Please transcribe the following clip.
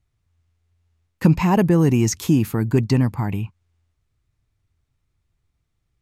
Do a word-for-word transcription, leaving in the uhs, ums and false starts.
Compatibility is key for a good dinner party.